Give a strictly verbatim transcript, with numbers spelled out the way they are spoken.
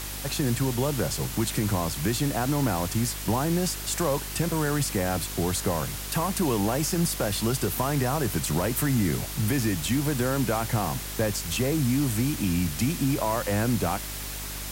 Injection into a blood vessel, which can cause vision abnormalities, blindness, stroke, temporary scabs, or scarring. Talk to a licensed specialist to find out if it's right for you. Visit Juvederm dot com. That's J U V E D E R M dot com.